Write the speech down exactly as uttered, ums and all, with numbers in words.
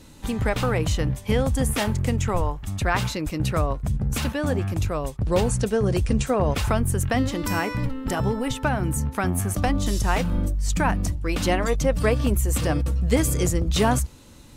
preparation, hill descent control, traction control, stability control, roll stability control, front suspension type, double wishbones, front suspension type, strut, regenerative braking system. This isn't just